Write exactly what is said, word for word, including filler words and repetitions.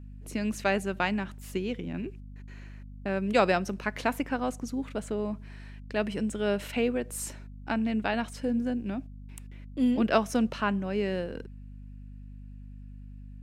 beziehungsweise Weihnachtsserien. Ähm, ja, wir haben so ein paar Klassiker rausgesucht, was so, glaube ich, unsere Favorites an den Weihnachtsfilmen sind, ne? Mhm. Und auch so ein paar neue